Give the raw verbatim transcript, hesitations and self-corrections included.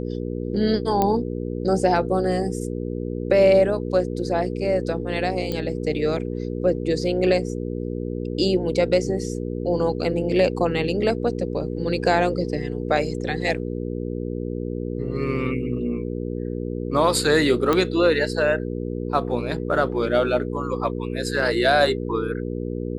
No, no sé japonés, pero pues tú sabes que de todas maneras en el exterior, pues yo sé inglés y muchas veces uno en inglés, con el inglés pues te puedes comunicar aunque estés en un país extranjero. Mm, no sé, yo creo que tú deberías saber japonés para poder hablar con los japoneses allá y poder